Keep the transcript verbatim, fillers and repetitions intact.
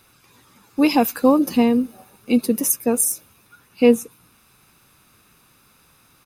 We have called him in to discuss his